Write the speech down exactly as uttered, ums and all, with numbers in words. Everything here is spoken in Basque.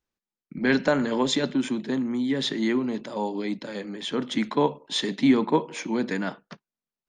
Bertan negoziatu zuten mila seiehun eta hogeita hemezortziko setioko su-etena.